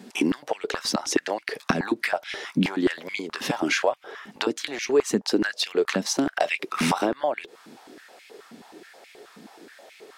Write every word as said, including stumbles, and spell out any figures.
et non pour le clavecin. C'est donc à Luca Guglielmi de faire un choix. Doit-il jouer cette sonate sur le clavecin avec vraiment le